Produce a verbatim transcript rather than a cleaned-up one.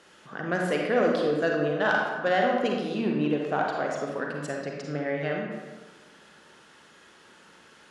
I must say Curlicue is ugly enough, but I don't think you need have thought twice before consenting to marry him.